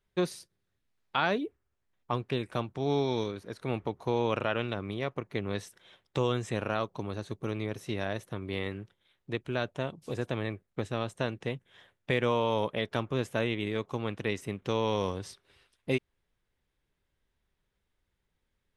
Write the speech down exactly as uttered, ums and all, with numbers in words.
Pues hay, aunque el campus es como un poco raro en la mía porque no es todo encerrado como esas super universidades también de plata, pues esa también cuesta bastante, pero el campus está dividido como entre distintos